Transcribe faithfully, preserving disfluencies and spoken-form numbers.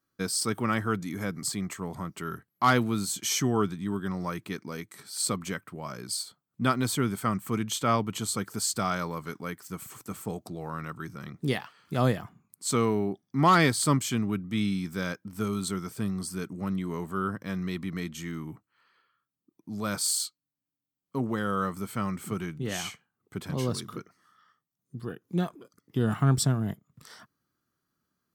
this. Like, when I heard that you hadn't seen Troll Hunter, I was sure that you were going to like it, like, subject-wise. Not necessarily the found footage style, but just, like, the style of it, like, the the folklore and everything. Yeah. Oh, yeah. So my assumption would be that those are the things that won you over and maybe made you less aware of the found footage yeah. potentially. Well, but... Right. No, you're one hundred percent right.